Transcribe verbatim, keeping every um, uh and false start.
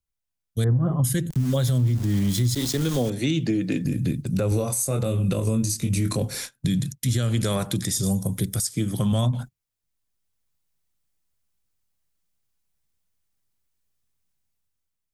Ouais, moi, en fait, moi, j'ai envie de, j'ai j'ai- j'ai même envie de, de, de, de- d'avoir ça dans, dans un disque dur. com- De, de- j'ai envie d'avoir toutes les saisons complètes parce que vraiment,